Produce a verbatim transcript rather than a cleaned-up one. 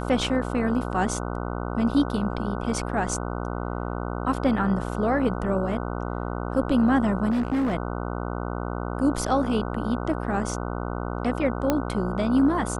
Fisher fairly fussed when he came to eat his crust. Often on the floor he'd throw it, hoping Mother wouldn't know it. Goops all hate to eat the crust. If you're told to, then you must.